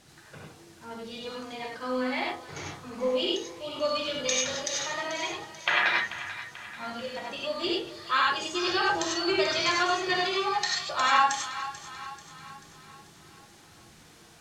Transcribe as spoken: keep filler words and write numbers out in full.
और ये जो हमने रखा हुआ है गोभी, फूल गोभी जो ग्रेट करके रखा था मैंने, और ये पत्ती गोभी। आप इसकी जगह फूल गोभी बच्चे ना पसंद करते हो तो आप